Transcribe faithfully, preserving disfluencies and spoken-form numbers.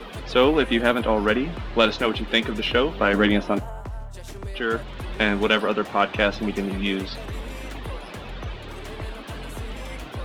So if you haven't already, let us know what you think of the show by rating us on Stitcher and whatever other podcast medium you use.